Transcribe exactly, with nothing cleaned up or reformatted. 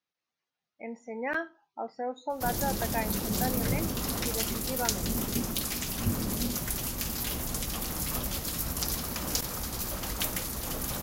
Ensenyà als seus soldats a atacar instantàniament i decisivament.